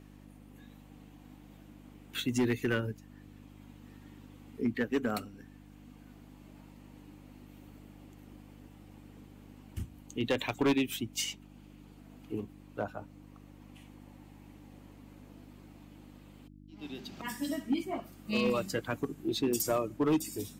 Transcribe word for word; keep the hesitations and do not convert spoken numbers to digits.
ফ্রিজে রেখে দেওয়া হয়েছে, এইটাকে দেওয়া হবে। এটা ঠাকুরেরই ফ্রিজ রাখা। ও আচ্ছা, ঠাকুর এসে পুরোহিত